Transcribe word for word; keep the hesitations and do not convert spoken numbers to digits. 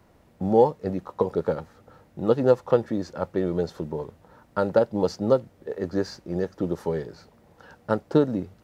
more in the CONCACAF. Not enough countries are playing women's football, and that must not exist in the next two to four years. And thirdly,